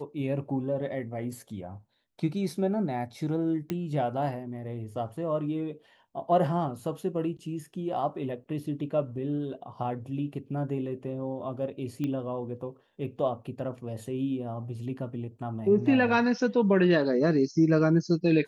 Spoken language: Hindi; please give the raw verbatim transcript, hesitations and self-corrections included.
तो एयर कूलर एडवाइस किया, क्योंकि इसमें ना नेचुरलिटी ज़्यादा है मेरे हिसाब से। और ये, और हाँ, सबसे बड़ी चीज़ कि आप इलेक्ट्रिसिटी का बिल हार्डली कितना दे लेते हो अगर एसी लगाओगे तो। एक तो आपकी तरफ वैसे ही आ, बिजली का बिल इतना एसी महंगा है। लगाने से तो बढ़ जाएगा यार, एसी लगाने से तो